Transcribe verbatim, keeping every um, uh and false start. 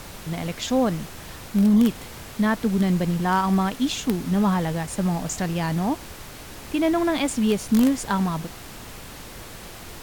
na eleksyon. Ngunit, natugunan ba nila ang mga issue na mahalaga sa mga Australiano? Tinanong ng S B S News ang mga